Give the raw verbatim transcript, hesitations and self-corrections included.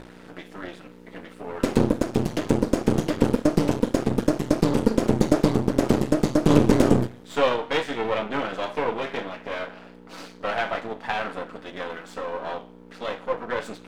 It could be threes and it could be fours. So basically what I'm doing is I'll throw a lick in like that, but I have like little patterns I put together. So I'll play chord progressions